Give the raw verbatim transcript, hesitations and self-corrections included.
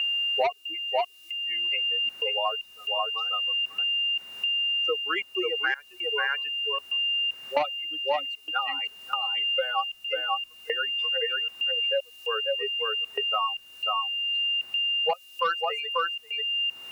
what we what we do came into a large, large sum of money. So briefly, so imagine, briefly imagine for a moment what you would what do tonight. You found found very very treasure that was worth that was worth fifty dollars. What's the first thing? The first thing that